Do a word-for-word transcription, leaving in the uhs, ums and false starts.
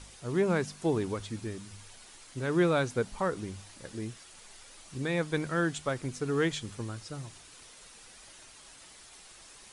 I realize fully what you did, and I realize that partly, at least, you may have been urged by consideration for myself.